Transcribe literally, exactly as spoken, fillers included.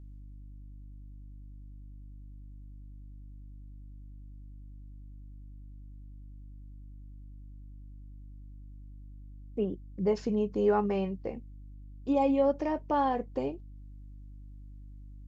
Sí, definitivamente. Y hay otra parte